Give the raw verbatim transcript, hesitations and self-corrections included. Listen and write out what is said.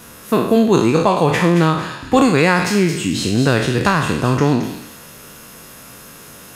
公布的一个报告称呢，玻利维亚近日举行的这个大选当中，